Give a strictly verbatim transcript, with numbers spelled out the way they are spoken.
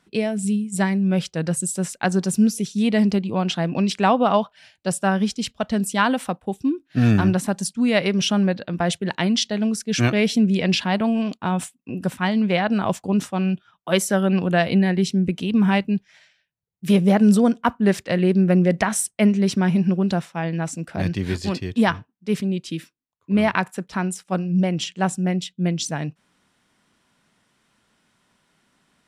er sie sein möchte. Das ist das, also das muss sich jeder hinter die Ohren schreiben. Und ich glaube auch, dass da richtig Potenziale verpuffen. Mhm. Ähm, das hattest du ja eben schon mit Beispiel Einstellungsgesprächen, ja. wie Entscheidungen äh, gefallen werden aufgrund von äußeren oder innerlichen Begebenheiten. Wir werden so einen Uplift erleben, wenn wir das endlich mal hinten runterfallen lassen können. Ja, Diversität. Und, ja, ja, definitiv. Cool. Mehr Akzeptanz von Mensch. Lass Mensch Mensch sein.